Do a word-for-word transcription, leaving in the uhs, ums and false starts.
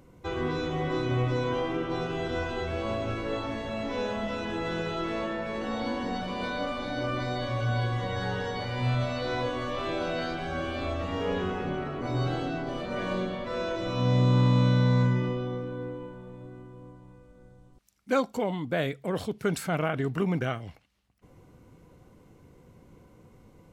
Welkom bij Orgelpunt van Radio Bloemendaal.